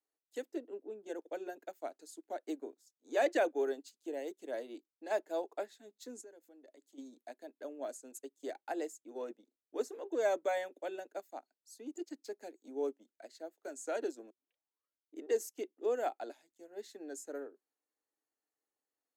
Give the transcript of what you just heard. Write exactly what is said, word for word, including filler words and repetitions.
Kyaftin ɗin ƙungiyar ƙwallon ƙafa ta Super Eagles ya jagoranci kiraye-kiraye na a kawo ƙarshen cin zarafin da ake yi a kan ɗan wasan tsakiya Alex Iwobi. Wasu magoya bayan ƙwallon ƙafa sun yi ta caccakar Iwobi a shafukan sada zumunta, inda suke ɗora alhakin rashin nasarar